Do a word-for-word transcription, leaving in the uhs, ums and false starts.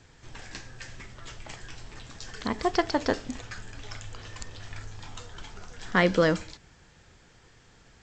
Ah, tut, tut, tut, tut. Hi, Blue.